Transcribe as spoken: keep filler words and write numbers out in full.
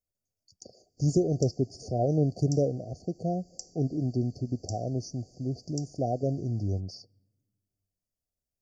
Diese unterstützt Frauen und Kinder in Afrika und in den tibetanischen Flüchtlingslagern Indiens.